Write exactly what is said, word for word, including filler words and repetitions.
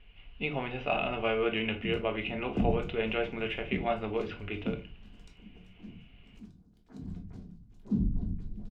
Inconveniences are unavoidable during the period, but we can look forward to enjoy smoother traffic once the work is completed.